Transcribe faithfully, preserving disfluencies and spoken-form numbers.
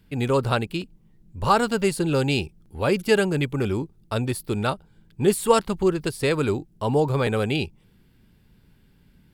నిరోధానికి భారతదేశంలోని వైద్యరంగ నిపుణులు అందిస్తున్న నిస్వార్థపూరిత సేవలు అమోఘమైనవని